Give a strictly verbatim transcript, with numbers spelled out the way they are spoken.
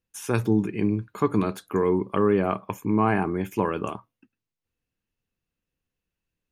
settled in Coconut Grove area of Miami, Florida.